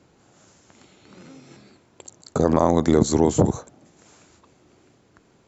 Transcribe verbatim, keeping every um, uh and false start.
каналы для взрослых